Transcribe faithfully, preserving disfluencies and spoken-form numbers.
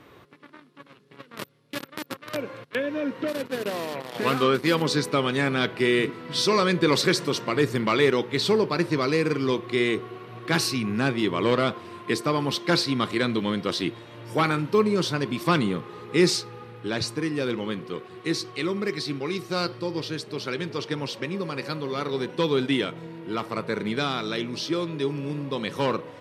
En el toretero. Cuando decíamos esta mañana que solamente los gestos parecen valer o que solo parece valer lo que casi nadie valora, estábamos casi imaginando un momento así. Juan Antonio San Epifanio es la estrella del momento. Es el hombre que simboliza todos estos elementos que hemos venido manejando a lo largo de todo el día. La fraternidad, la ilusión de un mundo mejor,